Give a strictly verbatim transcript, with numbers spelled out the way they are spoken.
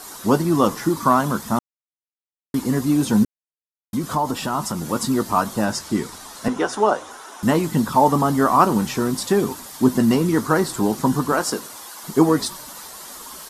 Whether you love true crime or comedy, interviews or news, you call the shots on what's in your podcast queue. And guess what? Now you can call them on your auto insurance too, with the Name Your Price tool from Progressive. It works